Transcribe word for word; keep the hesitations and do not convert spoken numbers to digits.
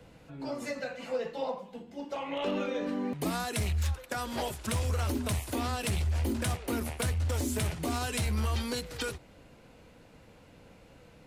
Concéntrate, hijo de toda tu puta madre. Bari, estamos flow Rastafari. Está perfecto ese bari, mami.